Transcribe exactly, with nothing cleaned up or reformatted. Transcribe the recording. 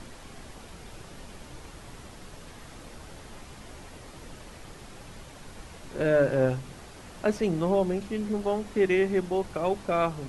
É, é. Assim, normalmente eles não vão querer rebocar o carro,